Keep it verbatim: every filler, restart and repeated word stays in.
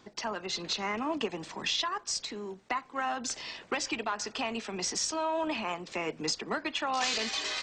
A television channel, given four shots, two back rubs, rescued a box of candy from Missus Sloan, hand-fed Mister Murgatroyd, and